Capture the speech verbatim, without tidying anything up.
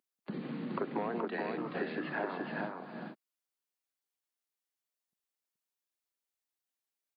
Good morning, Good morning Dave. This is Hal. This is Hal.